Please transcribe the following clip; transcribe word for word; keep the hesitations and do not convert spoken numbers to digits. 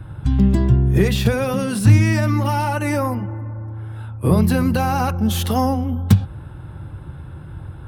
Ich höre sie im Radio und im Datenstrom.